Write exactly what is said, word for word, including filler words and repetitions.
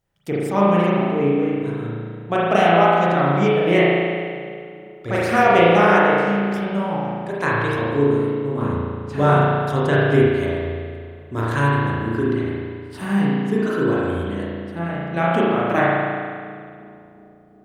เก็บซ่อนไว้ในของตัวเองเลยมันแปลว่าเธอจะเอามีดอันเนี้ยไปฆ่าเบลล่าในที่ข้างนอกก็ตามที่เขาพูดเลยเมื่อวานว่าเขาจะเปลี่ยนแผนมาฆ่าในวันรุ่งขึ้นแทนใช่ซึ่งก็คือวันนี้เนี่ยใช่แล้วจุดหมายปลาย